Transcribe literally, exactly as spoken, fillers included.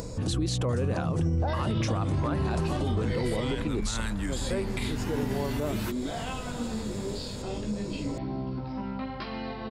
As we started out, I dropped my hat out the window while looking at some. The bacon is getting warmed up.